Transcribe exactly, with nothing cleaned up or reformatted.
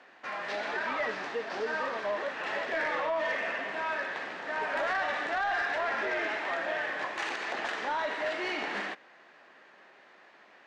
Nice, Eddie!